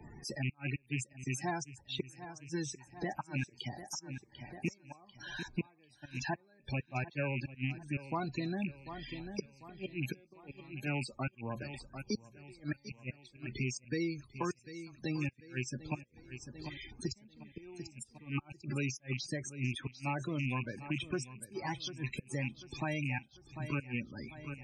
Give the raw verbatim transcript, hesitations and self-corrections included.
Margaret visits house. She houses the Arnold cats. Meanwhile, Margaret's friend Taylor, played by Geraldine Fontaine, Bill's own Robert. Appears to be or something very supply. Masterfully staged sex between Margot and Robert, which presents the action of consent playing out brilliantly.